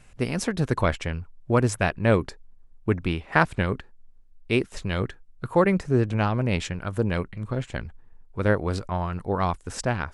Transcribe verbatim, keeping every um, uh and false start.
The answer to the question, what is that note, would be half note, eighth note, according to the denomination of the note in question, whether it was on or off the staff.